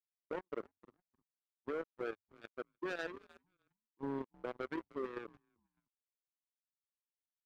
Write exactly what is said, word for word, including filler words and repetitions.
Hombre, yo pues me acerqué ahí y cuando vi que